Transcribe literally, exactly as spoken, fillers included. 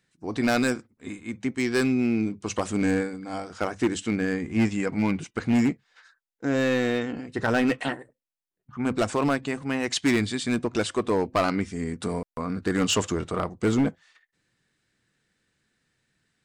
Ό,τι να είναι, οι, οι τύποι δεν προσπαθούν να χαρακτηριστούν οι ίδιοι από μόνοι τους παιχνίδι. Ε, και καλά είναι. Έχουμε πλατφόρμα και έχουμε experiences. Είναι το κλασικό το παραμύθι των εταιρείων software τώρα που παίζουν.